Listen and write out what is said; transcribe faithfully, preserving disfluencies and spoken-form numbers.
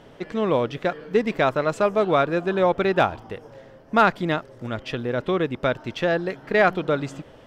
tecnologica dedicata alla salvaguardia delle opere d'arte. Machina, un acceleratore di particelle creato dall'Istituto